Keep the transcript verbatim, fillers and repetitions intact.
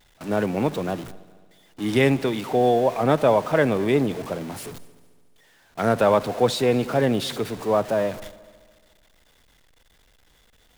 なるものとなり、威厳と威光をあなたは彼の上に置かれます。あなたは常しえに彼に祝福を与え、